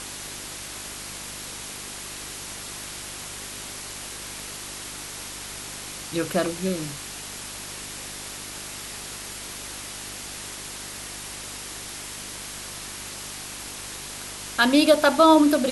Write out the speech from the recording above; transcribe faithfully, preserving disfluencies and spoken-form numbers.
Eu quero ver. Amiga, tá bom, muito obrigada.